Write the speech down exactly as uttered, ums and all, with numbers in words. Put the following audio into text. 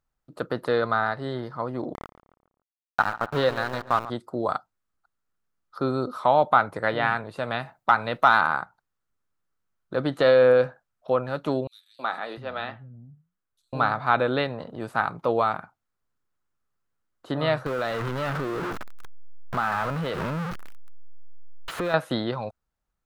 จะไปเจอมาที่เขาอยู่ต่างประเทศนะในความคิดกูอ่ะคือเขาปั่นจักรยานอยู่ใช่ไหมปั่นในป่าแล้วไปเจอคนเขาจูงหมาอยู่ใช่ไหมหมาพาเดินเล่นเนี่ยอยู่สามตัวทีเนี้ยคืออะไรทีเนี้ยคือหมามันเห็นเสื้อสีของ